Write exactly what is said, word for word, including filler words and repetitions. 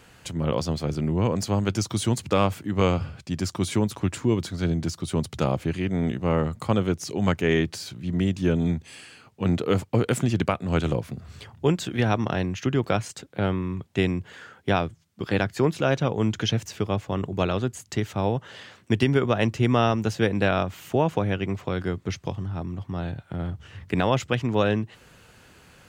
Mal ausnahmsweise nur. Und zwar haben wir Diskussionsbedarf über die Diskussionskultur bzw. den Diskussionsbedarf. Wir reden über Connewitz, Omagate, wie Medien und öf- öffentliche Debatten heute laufen. Und wir haben einen Studiogast, ähm, den ja, Redaktionsleiter und Geschäftsführer von Oberlausitz T V, mit dem wir über ein Thema, das wir in der vorvorherigen Folge besprochen haben, nochmal äh, genauer sprechen wollen.